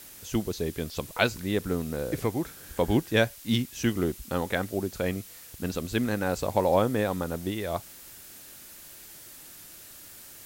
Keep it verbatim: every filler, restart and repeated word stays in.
Super Sapiens, som faktisk lige er blevet øh, forbudt. forbudt ja, i cykelløb. Man må gerne bruge det i træning, men som simpelthen altså holder øje med, om man er ved at